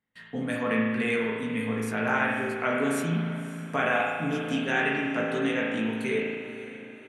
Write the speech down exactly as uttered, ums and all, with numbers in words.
un mejor empleo y mejores salarios, algo así, para mitigar el impacto negativo que